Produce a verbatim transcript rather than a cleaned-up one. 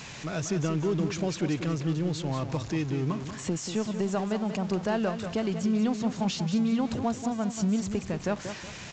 Bah, c'est dingo, donc je pense que les quinze millions sont à portée de main. C'est sûr, désormais, donc un total, en tout cas les dix millions sont franchis. dix millions trois cent vingt-six mille spectateurs.